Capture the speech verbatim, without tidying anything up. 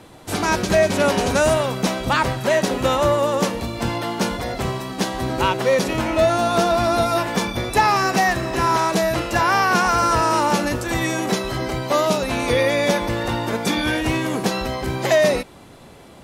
My place of love, my place of love, my place of love, darling, darling, darling, to you, oh yeah, to you, hey.